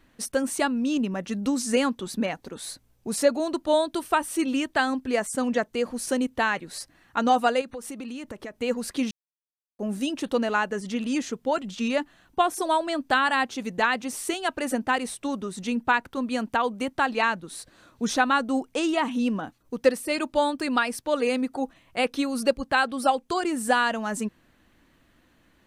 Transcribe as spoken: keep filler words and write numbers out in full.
distância mínima de duzentos metros. O segundo ponto facilita a ampliação de aterros sanitários. A nova lei possibilita que aterros que com vinte toneladas de lixo por dia possam aumentar a atividade sem apresentar estudos de impacto ambiental detalhados, o chamado EIA-RIMA. O terceiro ponto e mais polêmico é que os deputados autorizaram as